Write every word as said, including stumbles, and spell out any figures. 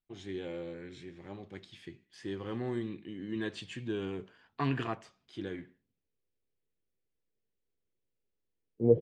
J'ai euh, j'ai vraiment pas kiffé. C'est vraiment une, une attitude euh, ingrate qu'il a eue.